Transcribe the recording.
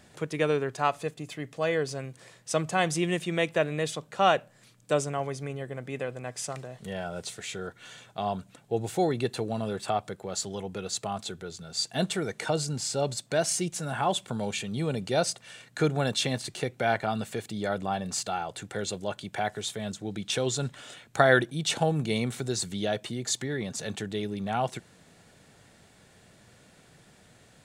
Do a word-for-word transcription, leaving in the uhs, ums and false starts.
put together their top fifty-three players, and sometimes even if you make that initial cut, doesn't always mean you're going to be there the next Sunday. Yeah, that's for sure. Um, well, before we get to one other topic, Wes, a little bit of sponsor business. Enter the Cousins Subs Best Seats in the House promotion. You and a guest could win a chance to kick back on the fifty-yard line in style. Two pairs of lucky Packers fans will be chosen prior to each home game for this V I P experience. Enter daily now through